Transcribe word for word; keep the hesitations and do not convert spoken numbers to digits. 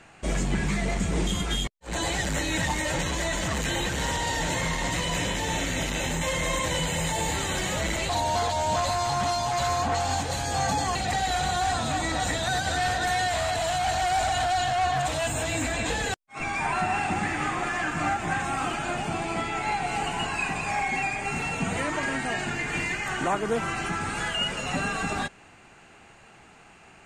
ला के दे।